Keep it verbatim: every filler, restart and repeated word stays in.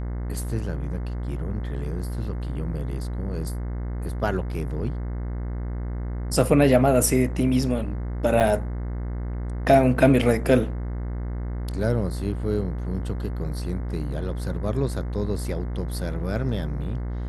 esta es la vida que quiero, en realidad esto es lo que yo merezco, es, es para lo que doy. O sea, fue una llamada así de ti mismo en- para ca- un cambio radical. Claro, sí, fue, un- fue un choque consciente y al observarlos a todos y autoobservarme a mí,